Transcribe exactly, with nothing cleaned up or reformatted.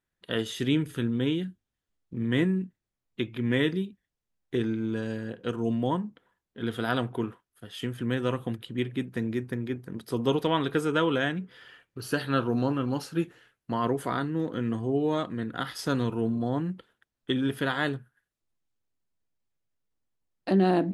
عشرين في المية من إجمالي ال- الرمان اللي في العالم كله. فعشرين في المية ده رقم كبير جدا جدا جدا، بتصدره طبعا لكذا دولة يعني. بس احنا الرمان المصري معروف عنه ان هو من احسن الرمان اللي في العالم. انا